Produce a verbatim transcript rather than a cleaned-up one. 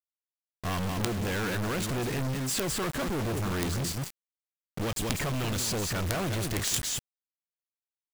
um, lived there, and the rest of it, and, and so for a couple of different reasons, what's become known as Silicon Valley just exploded.